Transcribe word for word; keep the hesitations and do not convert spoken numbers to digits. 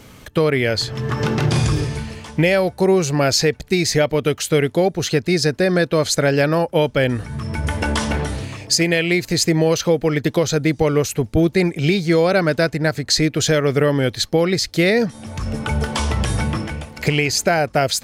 Βικτόριας. Νέο κρούσμα σε πτήση από το εξωτερικό που σχετίζεται με το Αυστραλιανό Open. Συνελήφθη στη Μόσχα ο πολιτικός αντίπολος του Πούτιν λίγη ώρα μετά την άφιξή του σε αεροδρόμιο της πόλης και... Κλειστά τα